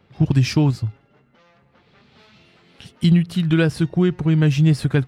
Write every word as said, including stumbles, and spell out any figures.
cours des choses. Inutile de la secouer pour imaginer ce qu'elle